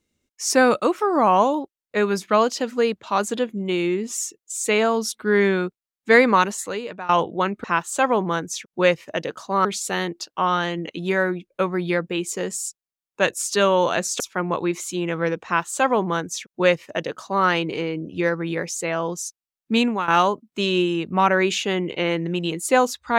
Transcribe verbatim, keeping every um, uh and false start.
So overall, it was relatively positive news. Sales grew very modestly, about one past several months, with a decline percent on a year-over-year basis, but still as from what we've seen over the past several months with a decline in year-over-year sales. Meanwhile, the moderation in the median sales price